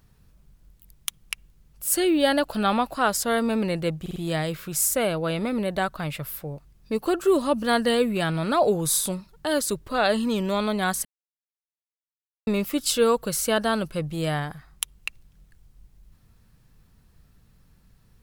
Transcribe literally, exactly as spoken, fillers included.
Sewia ne konama kwa asɔre memene da bia efiri sɛ wɔyɛ memene da kwanhwɛfo. Mekoduru hɔ benada awia no na ɔwɔsu ɛsupo a ahini no no nya asɛ. Memfikyire hɔ kwasiada no pa bia.